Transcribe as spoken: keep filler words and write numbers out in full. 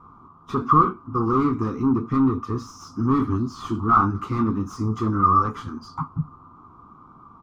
To put believe that independentist movements should run candidates in general elections.